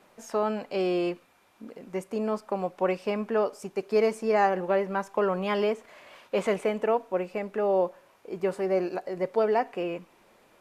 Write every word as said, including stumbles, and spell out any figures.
Son eh, destinos como, por ejemplo, si te quieres ir a lugares más coloniales, es el centro. Por ejemplo, yo soy de, de Puebla, que